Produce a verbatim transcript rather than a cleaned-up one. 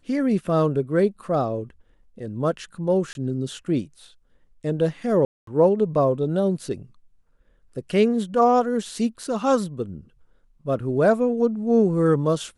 Here he found a great crowd and much commotion in the streets, and a herald rode about announcing, "The king's daughter seeks a husband, but whoever would woo her must